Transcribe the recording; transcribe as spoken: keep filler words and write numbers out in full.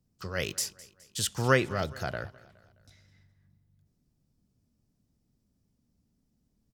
great. Just great rug cutter.